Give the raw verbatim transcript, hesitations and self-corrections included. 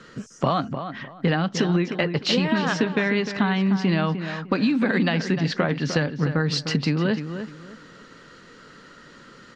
fun, fun, you know, to look at achievements of various kinds, you know, what you very nicely described as a reverse to-do list.